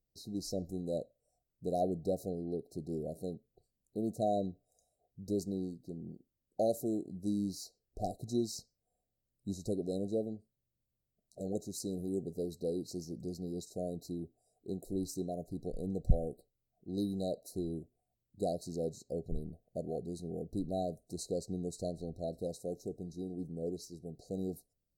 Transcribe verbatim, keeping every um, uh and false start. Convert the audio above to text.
this would be something that, that I would definitely look to do. I think anytime Disney can offer these packages, you should take advantage of them. And what you're seeing here with those dates is that Disney is trying to increase the amount of people in the park leading up to Galaxy's Edge opening at Walt Disney World. Pete and I have discussed numerous times on the podcast for our trip in June. We've noticed there's been plenty of